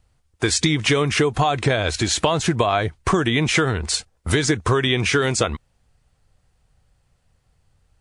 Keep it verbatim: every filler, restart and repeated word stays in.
The Steve Jones Show podcast is sponsored by Purdy Insurance. Visit Purdy Insurance on